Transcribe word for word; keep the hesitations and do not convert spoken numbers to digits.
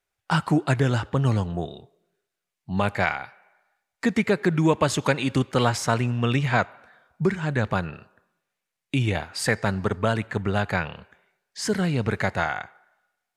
Aku adalah penolongmu. Maka, ketika kedua pasukan itu telah saling melihat berhadapan, ia, setan, berbalik ke belakang, seraya berkata,